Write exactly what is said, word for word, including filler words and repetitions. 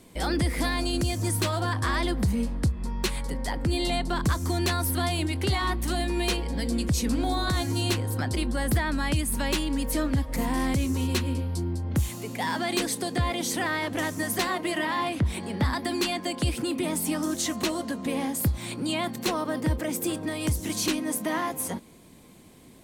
В твоем дыхании нет ни слова о любви. Ты так нелепо окунал своими клятвами, но ни к чему они. Смотри в глаза мои своими темно-карими. Ты говорил, что даришь рай, обратно забирай. Не надо мне таких небес, я лучше буду без. Нет повода простить, но есть причина сдаться.